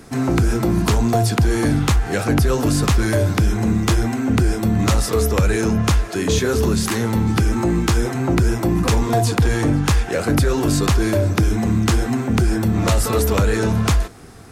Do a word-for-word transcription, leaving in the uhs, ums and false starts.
Дым в комнате ты, я хотел высоты. Дым, дым, дым, нас растворил, ты исчезла с ним. Дым, дым, дым, в комнате ты, я хотел высоты. Дым, дым, дым, нас растворил.